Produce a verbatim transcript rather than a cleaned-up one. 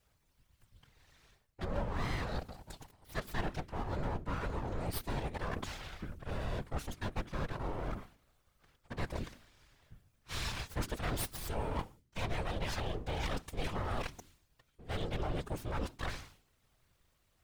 Konfronter